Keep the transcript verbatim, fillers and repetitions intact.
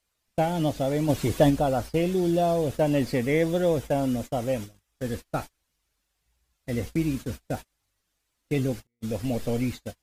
Está, no sabemos si está en cada célula o está en el cerebro, está, no sabemos, pero está. El espíritu está, que es lo que los motoriza.